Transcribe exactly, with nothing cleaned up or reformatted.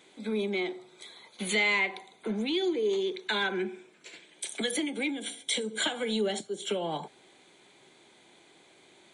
agreement that really um, was an agreement to cover U S withdrawal.